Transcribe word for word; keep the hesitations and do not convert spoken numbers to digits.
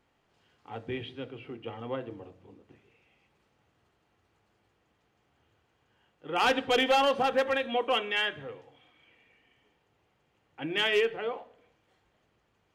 આ દેશને કશું જાણવા જ મળતું નથી. રાજ પરિવારો સાથે પણ એક મોટો અન્યાય થયો. અન્યાય એ થયો